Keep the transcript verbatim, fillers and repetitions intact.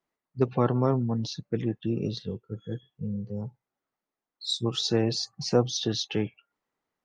The former municipality is located in the Surses subdistrict.